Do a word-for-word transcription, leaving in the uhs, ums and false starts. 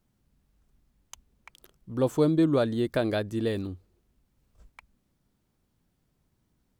Blofuem be lua lié kangga di lenu.